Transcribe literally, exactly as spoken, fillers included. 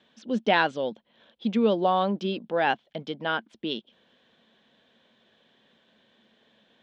was dazzled. He drew a long, deep breath and did not speak.